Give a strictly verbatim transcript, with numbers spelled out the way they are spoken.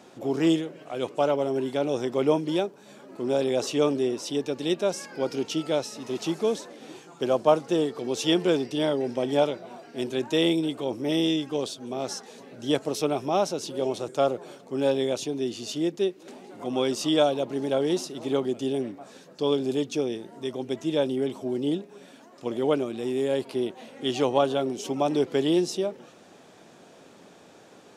concurrir a los Parapanamericanos de Colombia con una delegación de siete atletas, cuatro chicas y tres chicos, pero aparte, como siempre, te tienen que acompañar entre técnicos, médicos, más diez personas más, así que vamos a estar con una delegación de diecisiete. Como decía, la primera vez, y creo que tienen todo el derecho de, de competir a nivel juvenil, porque bueno, la idea es que ellos vayan sumando experiencia.